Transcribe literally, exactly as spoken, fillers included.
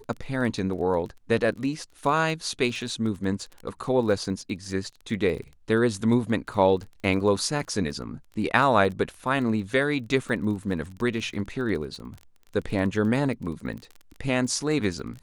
apparent in the world that at least five spacious movements of coalescence exist today. There is the movement called Anglo-Saxonism, the allied but finally very different movement of British imperialism, the Pan-Germanic movement, Pan-Slavism,